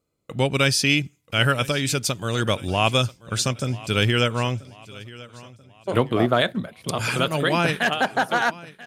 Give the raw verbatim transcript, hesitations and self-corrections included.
What would I see? I heard. I thought you said something earlier about lava or something. Did I hear that wrong? Did I hear that wrong? I don't believe I ever mentioned lava. I don't know why.